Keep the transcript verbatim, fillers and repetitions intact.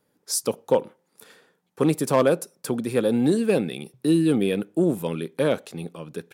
Stockholm. På nittiotalet tog det hela en ny vändning i och med en ovanlig ökning av depression.